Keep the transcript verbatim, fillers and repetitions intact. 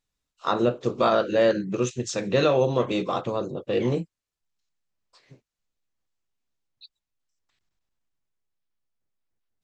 على اللابتوب بقى، اللي هي الدروس متسجلة وهم بيبعتوها لنا، فاهمني؟